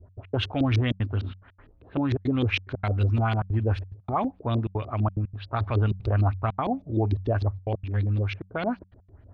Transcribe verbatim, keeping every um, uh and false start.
as congênitas são diagnosticadas na vida fetal, quando a mãe está fazendo pré-natal, o obstetra pode diagnosticar.